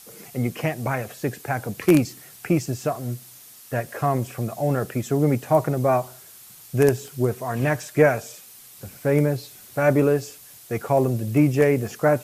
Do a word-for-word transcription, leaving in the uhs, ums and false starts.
And you can't buy a six-pack of peace. Peace is something that comes from the owner of peace. So we're going to be talking about this with our next guest, the famous, fabulous, they call him the D J, the scratch